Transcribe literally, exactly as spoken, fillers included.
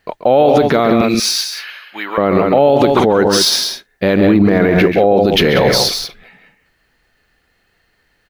all the guns, we run all the courts, and we manage all the jails.